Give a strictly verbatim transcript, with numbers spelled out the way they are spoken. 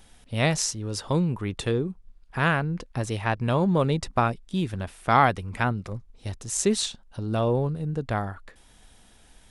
Yes, he was hungry too, and as he had no money to buy even a farthing candle, he had to sit alone in the dark.